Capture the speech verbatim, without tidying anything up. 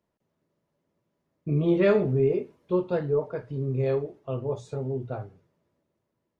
Mireu bé tot allò que tingueu al vostre voltant.